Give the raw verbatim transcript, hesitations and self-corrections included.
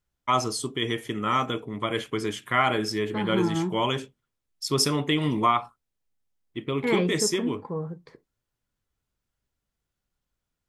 casa super refinada, com várias coisas caras e as melhores Aham. escolas, se você não tem um lar. E pelo que É, eu isso eu percebo, concordo.